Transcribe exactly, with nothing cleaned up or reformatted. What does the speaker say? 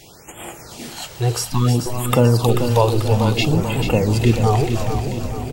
Next time, curve ball is action. Okay, it's good now.